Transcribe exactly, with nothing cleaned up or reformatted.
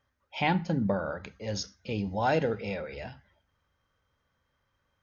Hampton Burg is a wider area.